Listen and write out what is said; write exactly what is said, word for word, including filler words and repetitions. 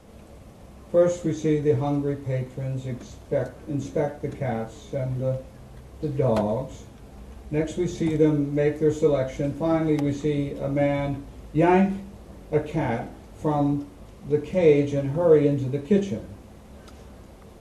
First we see the hungry patrons expect, inspect the cats and the, the dogs. Next we see them make their selection. Finally we see a man yank a cat from the cage and hurry into the kitchen.